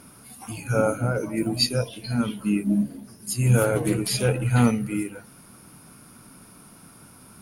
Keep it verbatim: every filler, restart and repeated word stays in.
Ihaha birushya ihambira. Iby'ihaha birushya ihambira.